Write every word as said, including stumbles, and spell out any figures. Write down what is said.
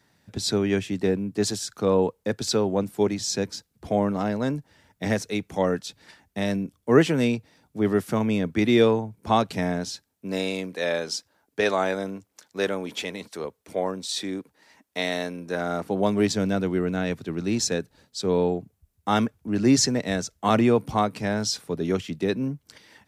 Episode Yoshi did. This is called episode one forty-six, Porn Island. It has eight parts. And originally, we were filming a video podcast named as Bale Island. Later on, we changed it to a porn soup. And uh, for one reason or another, we were not able to release it. So I'm releasing it as audio podcast for the Yoshi Didn't.